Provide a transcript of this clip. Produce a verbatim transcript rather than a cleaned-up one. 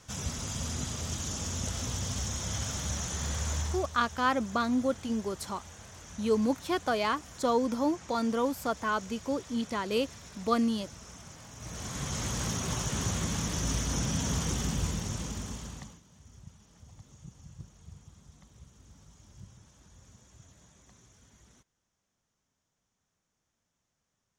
को आकार बाङ्गोटिङ्गो छ। यो मुख्यतया चौधौँ पन्ध्रौँ शताब्दीको इँटाले बनिएको